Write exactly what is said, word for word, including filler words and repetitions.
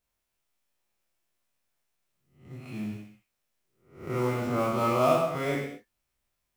Okay. Pero bueno, o sea, la verdad fue